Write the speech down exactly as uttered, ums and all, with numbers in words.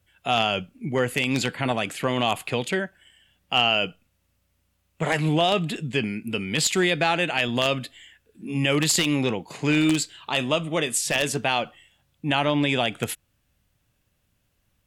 uh, where things are kind of like thrown off kilter. Uh, but I loved the the mystery about it. I loved noticing little clues. I loved what it says about not only like the